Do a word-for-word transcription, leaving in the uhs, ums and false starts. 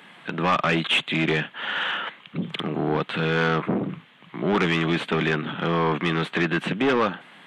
два ай четыре. Вот. Уровень выставлен в минус три децибела.